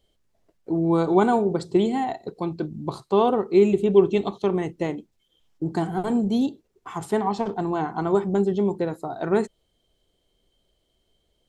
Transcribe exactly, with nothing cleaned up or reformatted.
و... وانا وبشتريها كنت بختار ايه اللي فيه بروتين اكتر من التاني. وكان عندي حرفيا عشر انواع، انا واحد بنزل جيم وكده، فالرايس